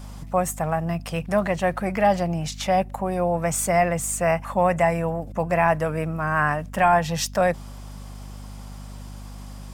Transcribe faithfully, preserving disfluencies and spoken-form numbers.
postala neki događaj koji građani iščekuju, vesele se, hodaju po gradovima, traže što je